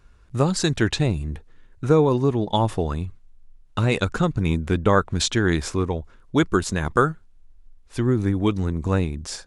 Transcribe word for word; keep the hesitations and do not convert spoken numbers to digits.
Thus entertained, though a little awfully, I accompanied the dark, mysterious little whippersnapper through the woodland glades.